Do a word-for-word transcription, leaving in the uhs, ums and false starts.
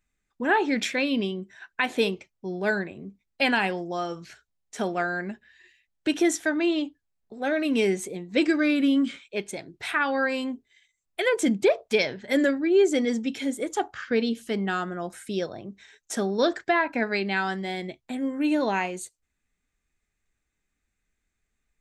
When I hear training, I think learning, and I love to learn because for me, learning is invigorating, it's empowering, and it's addictive. And the reason is because it's a pretty phenomenal feeling to look back every now and then and realize